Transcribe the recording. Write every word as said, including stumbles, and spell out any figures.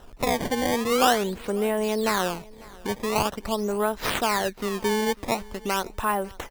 Paul remained alone for nearly an hour, looking out upon the rough sides and gloomy top of Mount Pilate.